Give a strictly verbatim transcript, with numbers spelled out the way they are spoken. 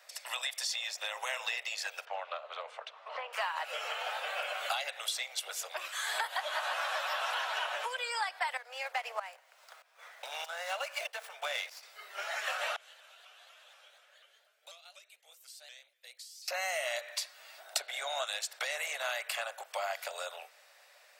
Relieved to see you there were ladies in the porn that was offered. Thank God. I had no scenes with them. Who do you like better, me or Betty White? Mm, I like you in different ways. Well, I like you both the same, except, to be honest, Betty and I kind of go back a little.